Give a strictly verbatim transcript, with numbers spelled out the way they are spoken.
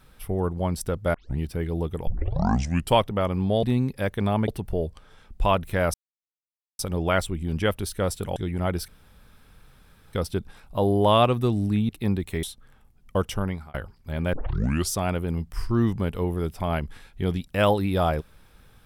forward, one step back, and you take a look at all. As we talked about in molding economic multiple podcasts. I know last week you and Jeff discussed it. Also, you and I discussed it. A lot of the lead indicators are turning higher, and that's a sign of an improvement over the time. You know, the L E I,